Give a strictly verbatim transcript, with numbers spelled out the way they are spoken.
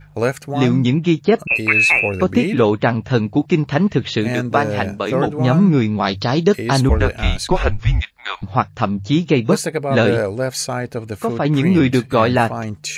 Liệu những ghi chép có tiết lộ rằng thần của Kinh Thánh thực sự được ban hành bởi một nhóm người ngoài trái đất Anunnaki có hành vi nghịch ngợm hoặc thậm chí gây bất lợi? Có phải những người được gọi là